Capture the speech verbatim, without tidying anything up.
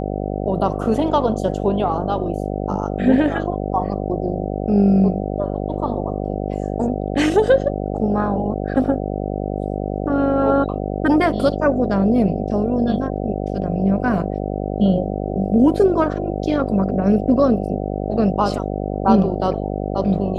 어, 나 그 생각은 진짜 전혀 안 하고 있어. 아, 뭐, 한 번도 안 했거든. 너 음, 진짜 똑똑한 것 같아. 고마워. 아, 근데 그렇다고 나는 결혼을 응, 하는 두 남녀가 응. 어, 모든 걸 함께하고 막 나는 그건 그건 싫어. 맞아. 응, 나도, 나도, 나도 응. 동의.